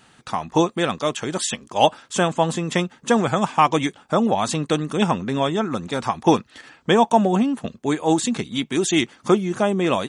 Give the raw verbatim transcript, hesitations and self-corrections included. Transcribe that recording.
談判未能夠取得成果，雙方聲稱將會喺下個月喺華盛頓舉行另外一輪嘅談判。美國國務卿蓬佩奧星期二表示，佢預計未來